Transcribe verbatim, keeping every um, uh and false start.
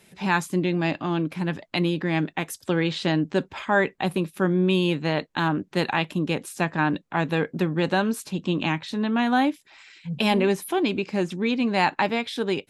past and doing my own kind of Enneagram exploration, the part I think for me that um, that I can get stuck on are the the rhythms taking action in my life. Mm-hmm. And it was funny because reading that, I've actually